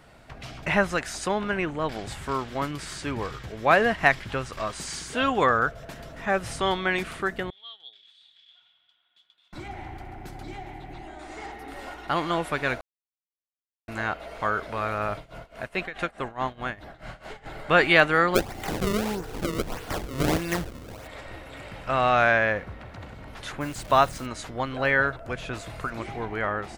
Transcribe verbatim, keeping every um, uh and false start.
It has like so many levels for one sewer. Why the heck does a sewer have so many freaking levels? I don't know if I got a in that part, but uh, I think I took the wrong way. But yeah, there are like two twin, uh, twin spots in this one layer, which is pretty much where we are.